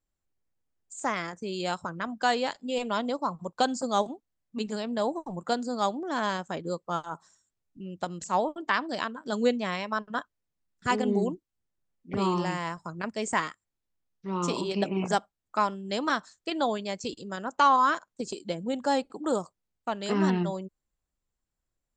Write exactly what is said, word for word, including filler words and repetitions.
Sả thì à, khoảng năm cây á, như em nói nếu khoảng một cân xương ống, bình thường em nấu khoảng một cân xương ống là phải được à, ừ, tầm sáu đến tám người ăn á, là nguyên nhà em ăn đó. Hai cân Ừ, bún thì rồi, là khoảng năm cây sả, rồi, ok chị đập em. dập. Còn nếu mà cái nồi nhà chị mà nó to á thì chị để nguyên cây cũng được, còn nếu mà À, nồi